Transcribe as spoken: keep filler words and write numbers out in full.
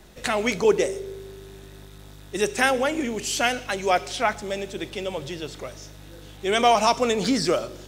Can we go there? It's a time when you shine and you attract many to the kingdom of Jesus Christ. You remember what happened in Israel?